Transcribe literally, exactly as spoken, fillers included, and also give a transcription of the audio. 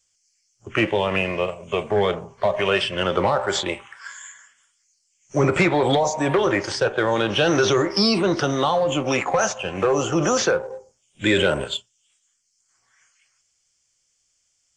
the people, I mean the, the broad population in a democracy, when the people have lost the ability to set their own agendas or even to knowledgeably question those who do set the agendas.